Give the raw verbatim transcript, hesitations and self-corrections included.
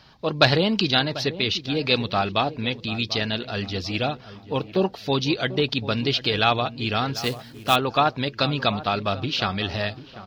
और बहरीन की जानिब से पेश किए गए मुतालबात में टीवी चैनल अल जजीरा और तुर्क फौजी अड्डे की बंदिश के अलावा ईरान से ताल्लुकात में कमी का मुतालबा भी शामिल है।